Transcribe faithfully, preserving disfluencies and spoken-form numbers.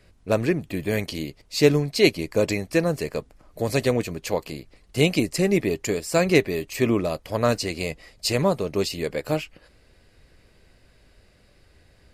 람림 뒤된기 셰룽제기 거진 재난제급 공사경우 좀 초기 denki tsenibe chwe sangebe chulula tona jegen jema do doshi yobekar